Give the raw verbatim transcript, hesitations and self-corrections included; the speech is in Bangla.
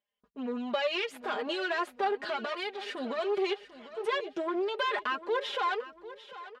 মুম্বাইয়ের স্থানীয় রাস্তার খাবারের সুগন্ধের যা দুর্নিবার আকর্ষণ,